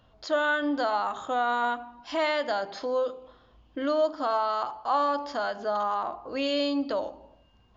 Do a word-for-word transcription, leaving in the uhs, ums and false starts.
turned her head to look out the window.